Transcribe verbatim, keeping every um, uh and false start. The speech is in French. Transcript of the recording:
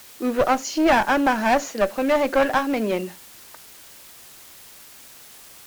ouvre ainsi à Amaras la première école arménienne.